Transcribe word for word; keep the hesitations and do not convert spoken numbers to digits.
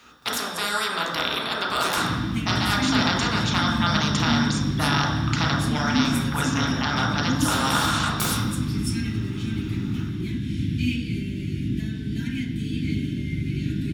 It's very mundane in the book. And actually, I didn't count how many times that kind of warning was in Emma, but it's a lot.